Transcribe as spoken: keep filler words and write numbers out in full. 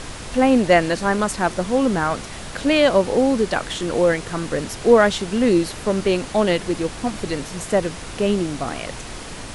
Plain then that I must have the whole amount, clear of all deduction or encumbrance, or I should lose from being honoured with your confidence instead of gaining by it.